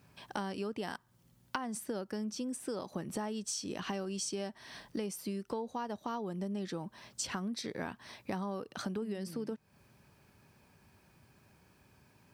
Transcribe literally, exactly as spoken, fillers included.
呃，有点暗色跟金色混在一起，还有一些类似于钩花的花纹的那种墙纸，然后很多元素都